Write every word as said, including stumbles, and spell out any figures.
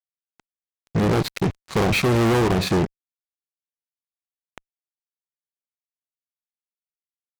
Вероятский хорошо живет в России.